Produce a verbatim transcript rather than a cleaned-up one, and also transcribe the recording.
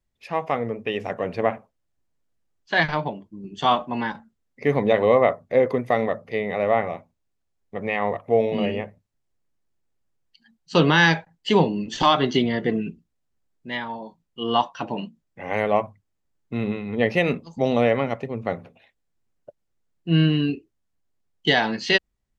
ชอบฟังดนตรีสากลใช่ป่ะใช่ครับผมผมชอบมากคือผมอยากรู้ว่าแบบเออคุณฟังแบบเพลงอะไรบ้างเหรอแบบแนวแบบวงๆอืมอะไรเงี้ยส่วนมากที่ผมชอบจริงๆไงเป็นแนวล็อกครับผมอ่าแนวร็อกอืมอืมอย่างเช่นวงอะไรบ้างครับที่คุณฟังอืมอย่างเช่น